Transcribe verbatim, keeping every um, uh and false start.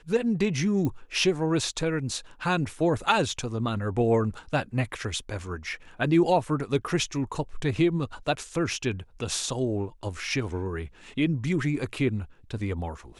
Then did you, chivalrous Terence, hand forth as to the manner born that nectarous beverage, and you offered the crystal cup to him that thirsted the soul of chivalry, in beauty akin to the immortals.